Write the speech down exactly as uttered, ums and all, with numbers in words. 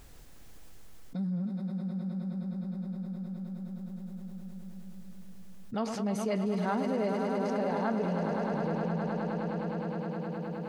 Nossa, mas se é de rádio, os caras abrem.